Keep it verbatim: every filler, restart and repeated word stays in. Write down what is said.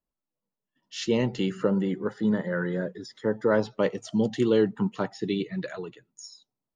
Chianti from the Rafina area is characterized by its multi-layered complexity and elegance.